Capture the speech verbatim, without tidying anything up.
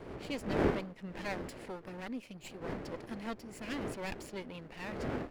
She has never been compelled to forego anything she wanted, and her desires are absolutely imperative.